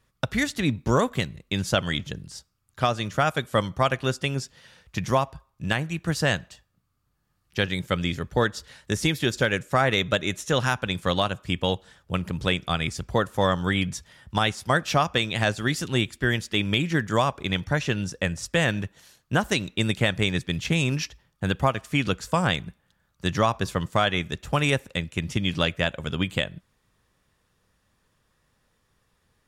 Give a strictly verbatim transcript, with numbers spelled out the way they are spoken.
appears to be broken in some regions, causing traffic from product listings to drop ninety percent. Judging from these reports, this seems to have started Friday, but it's still happening for a lot of people. One complaint on a support forum reads, "My smart shopping has recently experienced a major drop in impressions and spend. Nothing in the campaign has been changed, and the product feed looks fine. The drop is from Friday the twentieth and continued like that over the weekend."